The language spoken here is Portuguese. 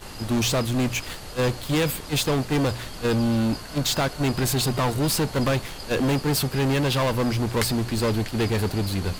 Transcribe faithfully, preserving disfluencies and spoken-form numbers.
dos Estados Unidos a Kiev. Este é um tema um, em destaque na imprensa estatal russa, também uh, na imprensa ucraniana. Já lá vamos no próximo episódio aqui da Guerra Traduzida.